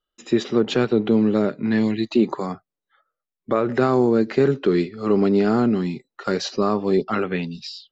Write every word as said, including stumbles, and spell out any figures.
Estis loĝata dum la neolitiko, baldaŭe keltoj, romianoj kaj slavoj alvenis.